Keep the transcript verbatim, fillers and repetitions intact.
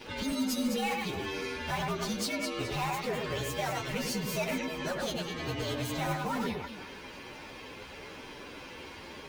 P D G Champion. Bible teacher and pastor of Grace Valley Christian Center, located in Davis, California.